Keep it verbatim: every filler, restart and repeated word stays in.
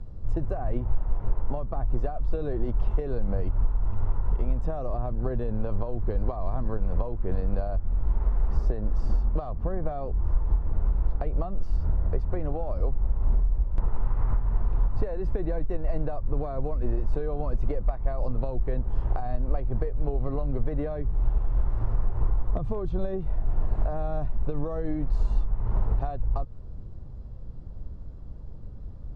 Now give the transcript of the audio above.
Today, my back is absolutely killing me. You can tell that I haven't ridden the Vulcan, well, I haven't ridden the Vulcan in uh, since, well, probably about eight months. It's been a while. So yeah, this video didn't end up the way I wanted it to. I wanted to get back out on the Vulcan and make a bit more of a longer video. Unfortunately, uh, the roads had